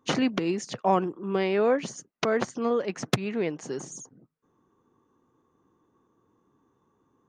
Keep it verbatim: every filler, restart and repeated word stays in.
Actually based on Mayer's personal experiences.